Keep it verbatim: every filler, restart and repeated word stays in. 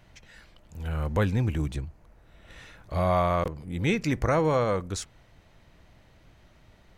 больным людям. А имеет ли право государство